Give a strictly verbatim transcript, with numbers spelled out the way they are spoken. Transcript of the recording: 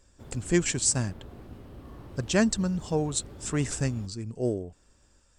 Confucius said, "A gentleman holds three things in awe: